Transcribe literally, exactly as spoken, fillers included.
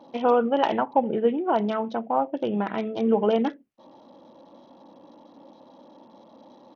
hơn, với lại nó không bị dính vào nhau trong quá trình mà anh anh luộc lên á.